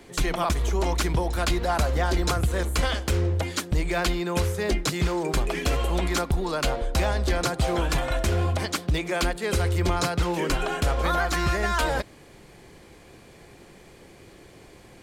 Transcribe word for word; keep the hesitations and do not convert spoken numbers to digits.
Shepa pichuo kimboka di darajani Manzese. Nigga ni innocent kinoma, fungi na kula na ganja na chuma. Nigga nacheza kimaradona, napenda vidente.